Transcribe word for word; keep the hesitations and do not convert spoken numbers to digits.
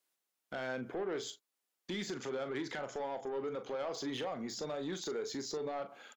And Porter's decent for them, but he's kind of fallen off a little bit in the playoffs. He's young. He's still not used to this. He's still not